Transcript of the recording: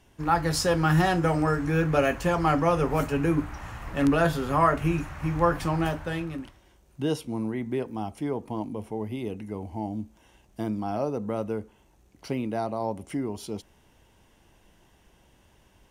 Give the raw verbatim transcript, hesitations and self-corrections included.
Like I said, my hand don't work good, but I tell my brother what to do, and bless his heart, he, he works on that thing. And this one rebuilt my fuel pump before he had to go home, and my other brother cleaned out all the fuel systems.